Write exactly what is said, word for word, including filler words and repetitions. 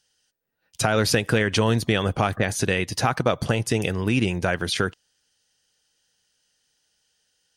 Tyler Saint Clair joins me on the podcast today to talk about planting and leading diverse churches.